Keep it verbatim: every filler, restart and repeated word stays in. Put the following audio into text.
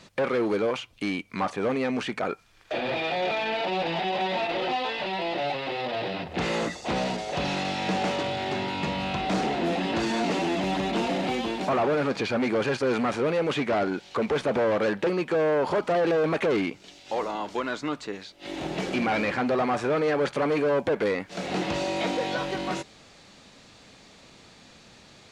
R V dos y Macedonia Musical. Hola, buenas noches amigos, esto es Macedonia Musical, compuesta por el técnico J L McKay. Hola, buenas noches. Y manejando la Macedonia, vuestro amigo Pepe.